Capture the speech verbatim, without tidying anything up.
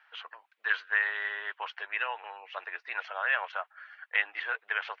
eso, desde, pues te miro Santa Cristina, San Adrián, o sea, en diversos